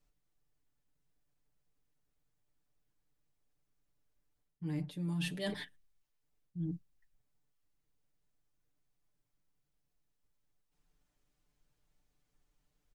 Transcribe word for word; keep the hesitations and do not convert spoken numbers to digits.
Ouais, tu manges bien. Mm.